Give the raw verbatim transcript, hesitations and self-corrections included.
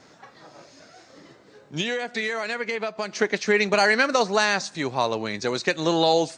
Year after year, I never gave up on trick-or-treating, but I remember those last few Halloweens. I was getting a little old